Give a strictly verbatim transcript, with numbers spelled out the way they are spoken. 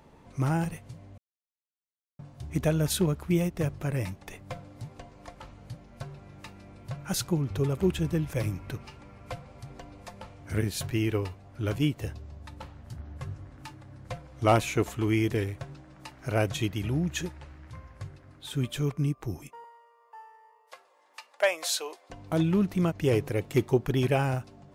mare e dalla sua quiete apparente. Ascolto la voce del vento, respiro la vita, lascio fluire raggi di luce sui giorni bui. Penso all'ultima pietra che coprirà